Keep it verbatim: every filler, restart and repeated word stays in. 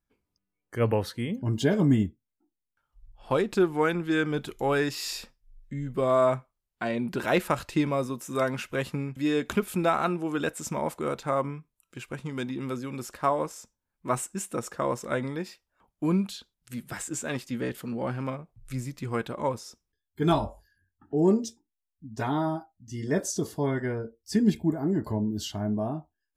Grabowski und Jeremy. Heute wollen wir mit euch über ein Dreifachthema sozusagen sprechen. Wir knüpfen da an, wo wir letztes Mal aufgehört haben. Wir sprechen über die Invasion des Chaos. Was ist das Chaos eigentlich? Und wie, was ist eigentlich die Welt von Warhammer? Wie sieht die heute aus? Genau. Und da die letzte Folge ziemlich gut angekommen ist scheinbar,